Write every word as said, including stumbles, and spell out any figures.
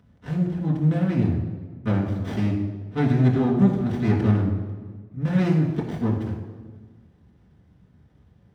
And Lord Marion, answered she, closing the door ruthlessly upon him. Marion Fitzwalter.